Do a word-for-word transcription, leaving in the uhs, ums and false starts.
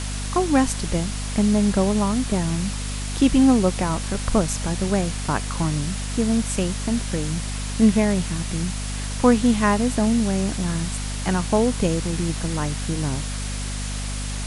I'll rest a bit and then go along down, keeping a lookout for Puss by the way, thought Corny, feeling safe and free, and very happy, for he had his own way at last, and a whole day to lead the life he loved.